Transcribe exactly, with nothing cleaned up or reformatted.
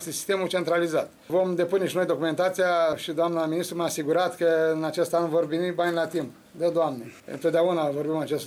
Sistemul centralizat. Vom depune și noi documentația și doamna ministru m-a asigurat că în acest an vor veni bani la timp. De Doamne. Întotdeauna vorbim acest